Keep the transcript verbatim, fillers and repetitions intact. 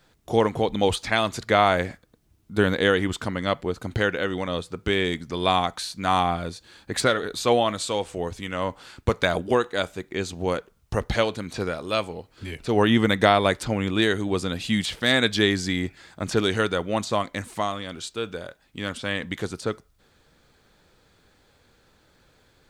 quote unquote the most talented guy during the era he was coming up with compared to everyone else, the Bigs, the Locks, Nas, et cetera, so on and so forth, you know. But that work ethic is what propelled him to that level. Yeah. To where even a guy like Tony Lear, who wasn't a huge fan of Jay-Z until he heard that one song and finally understood that. You know what I'm saying? Because it took